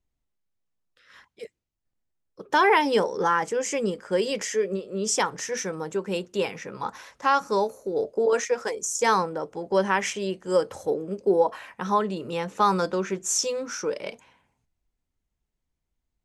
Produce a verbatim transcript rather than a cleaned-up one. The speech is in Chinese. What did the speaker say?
当然有啦，就是你可以吃，你你想吃什么就可以点什么。它和火锅是很像的，不过它是一个铜锅，然后里面放的都是清水。